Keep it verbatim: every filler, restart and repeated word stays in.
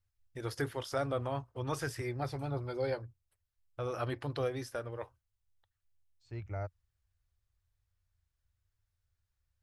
y lo estoy forzando, ¿no? O no sé si más o menos me doy a, a, a mi punto de vista, ¿no, bro? Sí, claro.